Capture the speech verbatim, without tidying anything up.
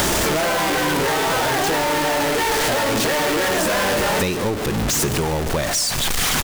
They opened the door west.